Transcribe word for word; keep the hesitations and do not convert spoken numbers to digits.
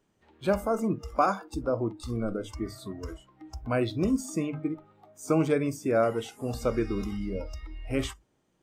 já fazem parte da rotina das pessoas, mas nem sempre são gerenciadas com sabedoria, responsabilidade